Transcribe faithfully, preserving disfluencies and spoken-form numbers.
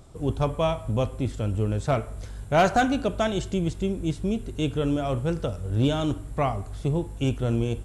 उथप्पा बत्तीस रन जोड़ने छल। राजस्थान के कप्तान स्टीव स्मिथ एक रन में आउट भेल त रियान पराग सेहो एक रन में